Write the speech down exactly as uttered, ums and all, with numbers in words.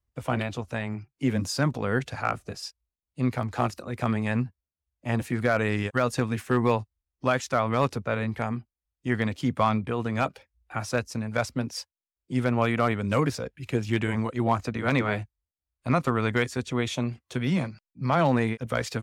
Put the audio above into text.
the financial thing even simpler to have this income constantly coming in. And if you've got a relatively frugal lifestyle relative to that income, you're going to keep on building up assets and investments, even while you don't even notice it, because you're doing what you want to do anyway. And that's a really great situation to be in. My only advice to